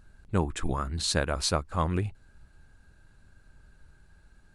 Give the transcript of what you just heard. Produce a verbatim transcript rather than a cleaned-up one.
"No, Tuan," said Asa calmly.